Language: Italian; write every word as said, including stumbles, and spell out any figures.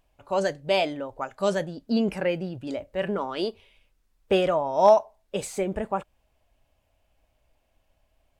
qualcosa di bello, qualcosa di incredibile per noi, però è sempre qualcosa